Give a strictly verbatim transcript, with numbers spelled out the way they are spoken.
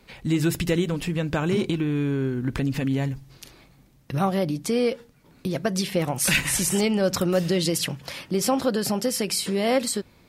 Les hospitaliers dont tu viens de parler et le, le planning familial ? Eh ben, en réalité, il n'y a pas de différence, si ce n'est notre mode de gestion. Les centres de santé sexuelle se